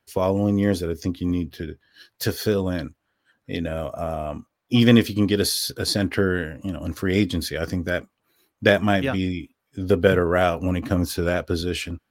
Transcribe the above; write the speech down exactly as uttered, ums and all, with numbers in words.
following years that I think you need to to fill in. You know, um, even if you can get a, a center, you know, in free agency, I think that that might yeah. be the better route when it comes to that position.